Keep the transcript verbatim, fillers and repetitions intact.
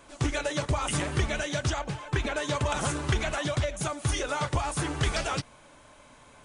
Bigger than your passing, bigger than your job, bigger than your boss, bigger than your exam fail or passing, bigger than